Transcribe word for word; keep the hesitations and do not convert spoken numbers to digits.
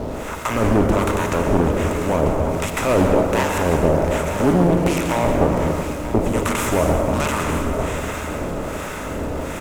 Wouldn't it be awful if you fly?